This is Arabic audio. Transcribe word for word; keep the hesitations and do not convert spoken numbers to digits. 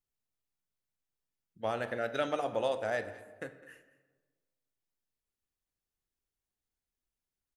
ما احنا كان عندنا ملعب بلاط عادي.